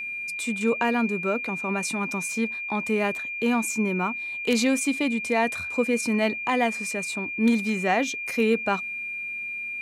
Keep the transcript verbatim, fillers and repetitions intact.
Studio Alain Debock en formation intensive en théâtre et en cinéma. Et j'ai aussi fait du théâtre professionnel à l'association Mille Visages, créée par